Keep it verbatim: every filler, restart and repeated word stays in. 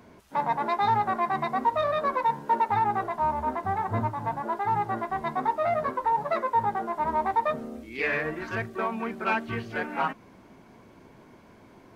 Mieli se k tomu mój braciszek, a